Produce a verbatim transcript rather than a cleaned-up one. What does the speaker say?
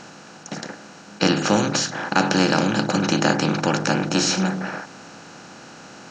El fons aplega una quantitat importantíssima